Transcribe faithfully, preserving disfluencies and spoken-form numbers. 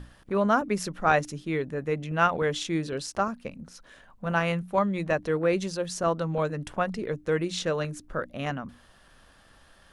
You will not be surprised to hear that they do not wear shoes or stockings when I inform you that their wages are seldom more than twenty or thirty shillings per annum.